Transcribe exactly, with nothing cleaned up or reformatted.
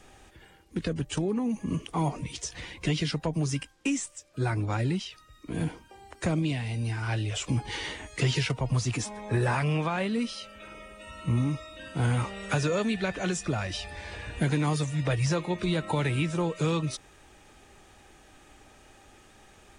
Mit der Betonung auch nichts. Griechische Popmusik ist langweilig. Griechische Popmusik ist langweilig. Hm, naja. Also irgendwie bleibt alles gleich. Ja, genauso wie bei dieser Gruppe hier, Corehidro, irgend